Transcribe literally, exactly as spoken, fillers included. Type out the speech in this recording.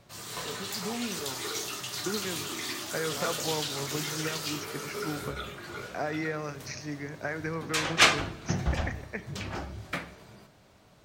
Eu tô dormindo. Dormindo. Aí eu, tá bom, amor, vou desligar a música, desculpa. Aí ela desliga. Aí eu derrubei o controle.